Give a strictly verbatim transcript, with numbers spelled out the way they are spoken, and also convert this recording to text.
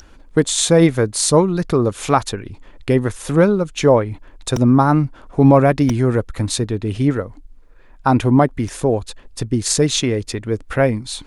which savoured so little of flattery, gave a thrill of joy to the man whom already Europe considered a hero, and who might be thought to be satiated with praise.